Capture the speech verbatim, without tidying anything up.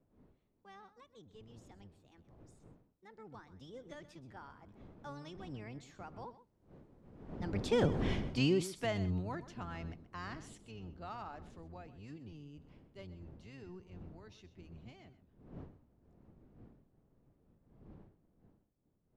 Well, let me give you some examples. Number one, do you go to God only when you're in trouble? Number two, do you spend more time asking God for what you need than you do in worshiping Him?